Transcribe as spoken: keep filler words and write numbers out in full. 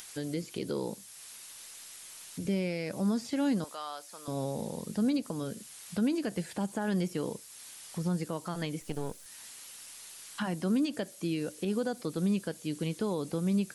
るんですけど、で、面白いのが、その、ドミニカも、ドミニカってふたつあるんですよ。ご存知かわかんないんですけど、はい、ドミニカっていう、英語だとドミニカっていう国と、ドミニカ